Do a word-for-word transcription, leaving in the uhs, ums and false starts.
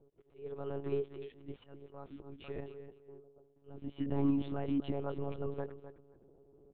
Ирвана двести шестьдесят два случая. На заседании шла речь о возможном